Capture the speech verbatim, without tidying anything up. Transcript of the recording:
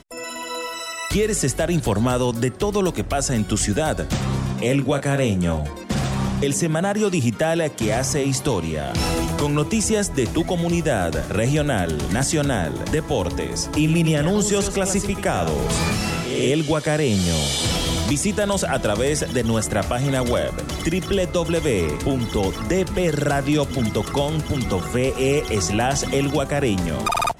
¿Quieres estar informado de todo lo que pasa en tu ciudad? El Guacareño, el semanario digital que hace historia, con noticias de tu comunidad, regional, nacional, deportes y mini anuncios clasificados. El Guacareño. Visítanos a través de nuestra página web doble u doble u doble u punto d p radio punto com punto v e slash el guacareño